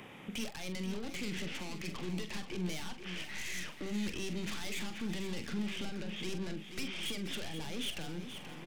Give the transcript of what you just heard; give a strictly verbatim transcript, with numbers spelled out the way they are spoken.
die einen Nothilfefonds gegründet hat im März, um eben freischaffenden Künstlern das Leben ein bisschen zu erleichtern.